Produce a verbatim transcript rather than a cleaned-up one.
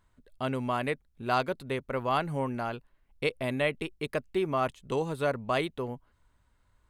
ਅਨੁਮਾਨਿਤ ਲਾਗਤ ਦੇ ਪ੍ਰਵਾਨ ਹੋਣ ਨਾਲ, ਇਹ ਐੱਨ ਆਈ ਟੀ ਇਕੱਤੀ ਮਾਰਚ ਦੋ ਹਜ਼ਾਰ ਬਾਈ ਤੋਂ